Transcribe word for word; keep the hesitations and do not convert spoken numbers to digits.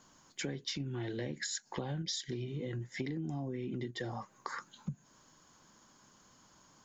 stretching my legs clumsily and feeling my way in the dark.